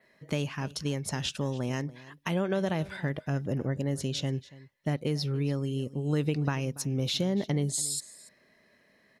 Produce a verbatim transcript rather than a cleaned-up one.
they have to the ancestral land. I don't know that I've heard of an organization that is really living by its mission and is